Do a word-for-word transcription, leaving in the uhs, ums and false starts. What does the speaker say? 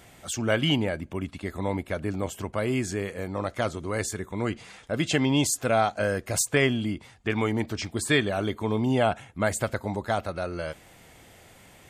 sulla linea di politica economica del nostro Paese. Eh, non a caso doveva essere con noi la vice ministra eh, Castelli del Movimento cinque Stelle all'economia, ma è stata convocata dal